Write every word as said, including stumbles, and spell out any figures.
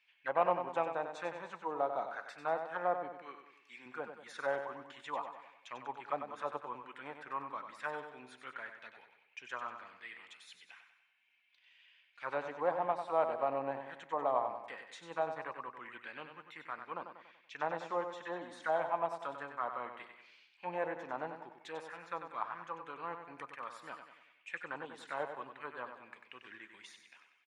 레바논 무장단체 헤즈볼라가 같은 날 텔아비브 인근 이스라엘 군 기지와 정보기관 모사드 본부 등의 드론과 미사일 공습을 가했다고 주장한 가운데 이루어졌습니다. 가자 지구의 하마스와 레바논의 헤즈볼라와 함께 친이란 세력으로 분류되는 후티 반군은 지난해 시월 칠일 이스라엘 하마스 전쟁 발발 뒤 홍해를 지나는 국제 상선과 함정 등을 공격해왔으며 최근에는 이스라엘 본토에 대한 공격도 늘리고 있습니다.